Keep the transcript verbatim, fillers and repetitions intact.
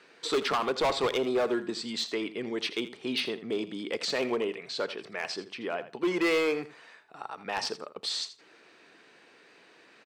trauma, it's also any other disease state in which a patient may be exsanguinating, such as massive G I bleeding, uh, massive obst-